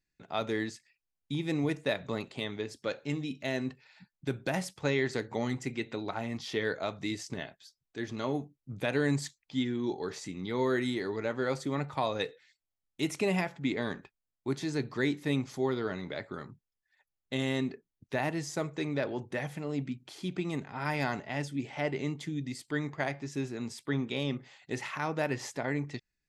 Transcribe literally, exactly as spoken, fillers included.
others, even with that blank canvas. But in the end, the best players are going to get the lion's share of these snaps. There's no veteran skew or seniority or whatever else you want to call it. It's going to have to be earned, which is a great thing for the running back room. And that is something that will definitely be keeping an eye on as we head into the spring practices and the spring game, is how that is starting to